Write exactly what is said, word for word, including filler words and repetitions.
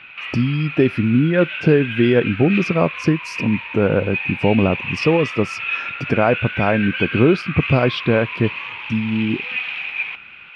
Die definiert, wer im Bundesrat sitzt, und äh, die Formel lautet so, also dass die drei Parteien mit der größten Parteistärke, die